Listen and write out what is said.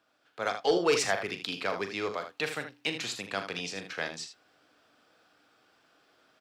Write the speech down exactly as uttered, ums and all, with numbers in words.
but I'm always happy to geek out with you about different interesting companies and trends.